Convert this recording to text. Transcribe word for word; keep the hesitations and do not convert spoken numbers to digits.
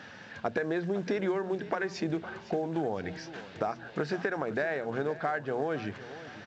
até mesmo o interior muito parecido com o do Onix, tá? Para vocês terem uma ideia, o Renault Kardian hoje